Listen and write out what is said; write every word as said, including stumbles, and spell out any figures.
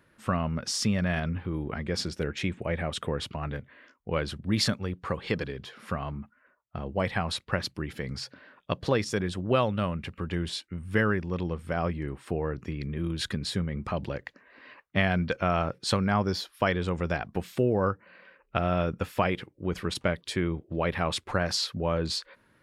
from C N N, who I guess is their chief White House correspondent, was recently prohibited from uh, White House press briefings, a place that is well known to produce very little of value for the news-consuming public. And uh, so now this fight is over that. Before, uh, the fight with respect to White House press was